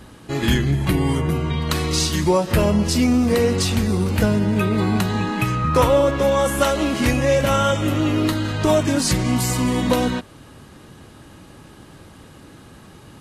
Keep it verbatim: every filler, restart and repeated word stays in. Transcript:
灵魂是我感情的手灯，孤单送行的人，带着心事目。